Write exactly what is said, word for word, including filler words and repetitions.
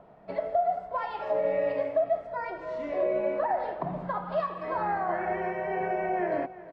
It is so disquieting. It is so discouraging. Carly, please stop. Answer.